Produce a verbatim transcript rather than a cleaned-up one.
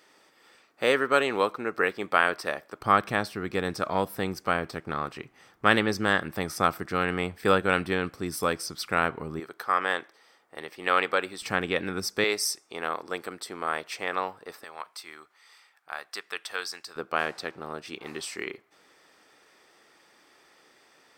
Hey everybody, and welcome to Breaking Biotech, the podcast where we get into all things biotechnology. My name is Matt, and thanks a lot for joining me. If you like what I'm doing, please like, subscribe, or leave a comment. And if you know anybody who's trying to get into the space, you know, link them to my channel if they want to uh, dip their toes into the biotechnology industry.